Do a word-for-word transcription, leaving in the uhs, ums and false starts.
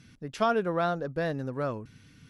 They trotted around a bend in the road.